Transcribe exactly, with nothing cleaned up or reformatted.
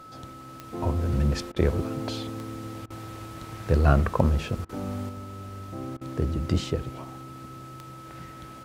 of the Ministry of Lands, the Land Commission, the judiciary,